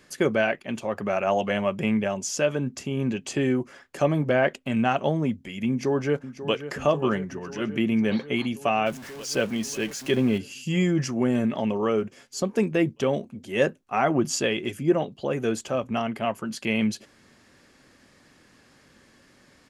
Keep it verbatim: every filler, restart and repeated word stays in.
Let's go back and talk about Alabama being down seventeen to two, coming back and not only beating Georgia, Georgia but covering Georgia, Georgia, beating them eighty-five seventy-six, getting a huge win on the road, something they don't get. I would say if you don't play those tough non-conference games,